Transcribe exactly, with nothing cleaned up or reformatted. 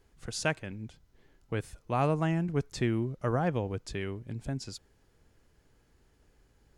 for second, with La La Land with two, Arrival with two, and Fences.